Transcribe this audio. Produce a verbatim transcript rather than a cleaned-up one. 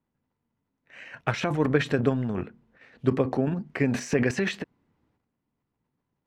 Așa vorbește Domnul, după cum, când se găsește